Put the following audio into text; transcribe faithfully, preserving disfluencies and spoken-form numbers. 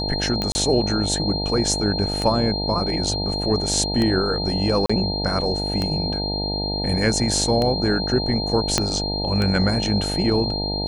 pictured the soldiers who would place their defiant bodies before the spear of the yelling battle fiend. And as he saw their dripping corpses on an imagined field,